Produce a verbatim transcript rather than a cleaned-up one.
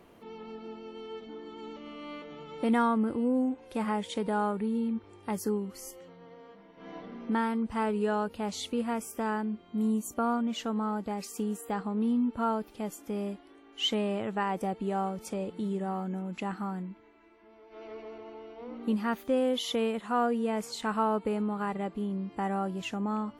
به نام او که هرچه داریم از اوست. من پریا کشفی هستم، میزبان شما در سیزدهمین پادکست شعر و ادبیات ایران و جهان. این هفته شعرهایی از شهاب مقربین برای شما